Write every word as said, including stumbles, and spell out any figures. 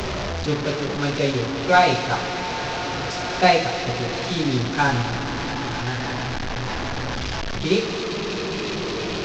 จุดประจุมันจะอยู่ใกล้กับใกล้กับประจุที่มีค่าน้อยนะทีนี้